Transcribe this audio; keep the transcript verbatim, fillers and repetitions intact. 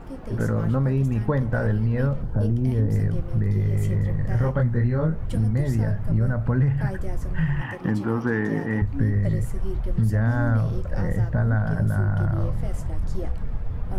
pero no me di ni cuenta del miedo. Salí de, de ropa interior y media y una polera. Entonces este, ya eh, está la, la